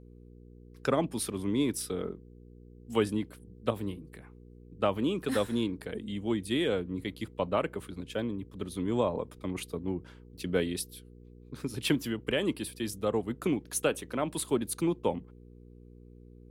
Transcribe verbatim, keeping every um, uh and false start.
Крампус, разумеется, возник давненько. Давненько-давненько. И его идея никаких подарков изначально не подразумевала, потому что, ну, у тебя есть... Зачем тебе пряник, если у тебя есть здоровый кнут? Кстати, Крампус ходит с кнутом.